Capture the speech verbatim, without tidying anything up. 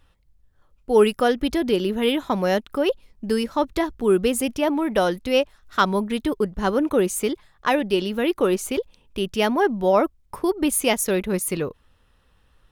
পৰিকল্পিত ডেলিভাৰীৰ সময়তকৈ দুই সপ্তাহ পূৰ্বে যেতিয়া মোৰ দলটোৱে সামগ্ৰীটো উদ্ভাৱন কৰিছিল আৰু ডেলিভাৰী কৰিছিল তেতিয়া মই বৰ খুব বেছি আচৰিত হৈছিলোঁ।